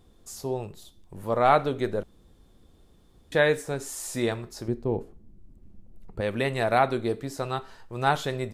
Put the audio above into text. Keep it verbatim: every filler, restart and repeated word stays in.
Солнцу. В радуге встречается семь цветов. Появление радуги описано в нашей недельной